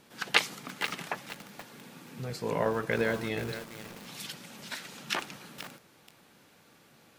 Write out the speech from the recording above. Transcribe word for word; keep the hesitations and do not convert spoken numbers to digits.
Nice little artwork right there at the end.